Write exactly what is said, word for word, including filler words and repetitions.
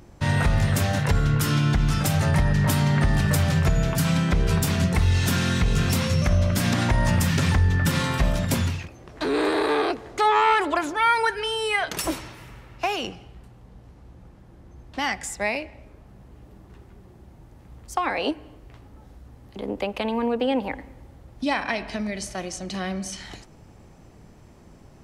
Max, right? Sorry. I didn't think anyone would be in here. Yeah, I come here to study sometimes.